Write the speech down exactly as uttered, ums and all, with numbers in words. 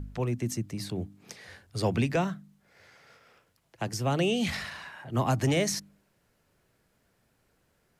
politici tí sú z obliga, takzvaný. No a dnes